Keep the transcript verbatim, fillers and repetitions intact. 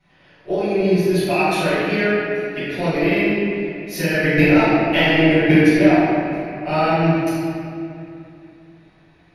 All you need is this box right here. You plug it in, set everything up, and you're good to go. Um,